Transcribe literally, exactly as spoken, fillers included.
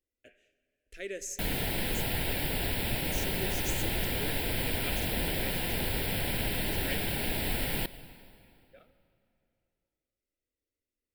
Titus is so sick and tired of the gospel. Right? Yeah?